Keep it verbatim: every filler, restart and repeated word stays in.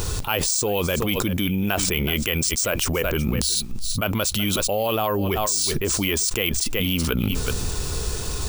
I saw that we could do nothing against such weapons, but must use all our wits if we escaped even.